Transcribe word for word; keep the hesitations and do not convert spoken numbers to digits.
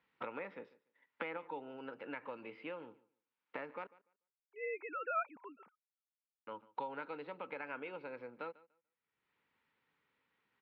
meses, pero con una, una condición. ¿Sabes cuál? No, con una condición porque eran amigos en ese entonces.